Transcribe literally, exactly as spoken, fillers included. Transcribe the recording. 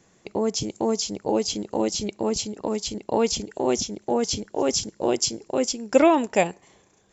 очень очень очень очень очень очень очень очень очень очень очень очень громко